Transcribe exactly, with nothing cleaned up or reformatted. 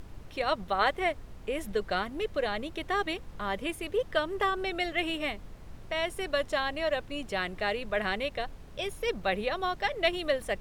क्या बात है! इस दुकान में पुरानी किताबें आधे से भी कम दाम में मिल रही हैं। पैसे बचाने और अपनी जानकारी बढ़ाने का इससे बढ़िया मौका नहीं मिल सकता।